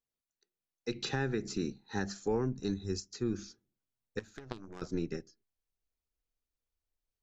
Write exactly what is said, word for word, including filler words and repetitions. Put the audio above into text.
A cavity had formed in his tooth; a filling was needed.